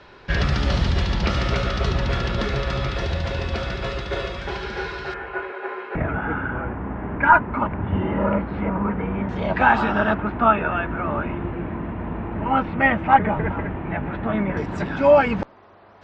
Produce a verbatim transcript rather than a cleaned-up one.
Как вот сегодня kaže da ne postoji ovaj broj. On sve slagao. Ne postoji milicija.